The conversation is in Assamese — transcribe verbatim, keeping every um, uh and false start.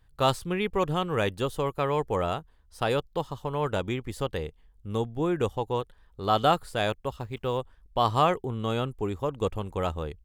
কাশ্মীৰী প্ৰধান ৰাজ্য চৰকাৰৰ পৰা স্বায়ত্তশাসনৰ দাবীৰ পিছতে নব্বৈৰ দশকত লাডাখ স্বায়ত্তশাসিত পাহাৰ উন্নয়ন পৰিষদ গঠন কৰা হয়।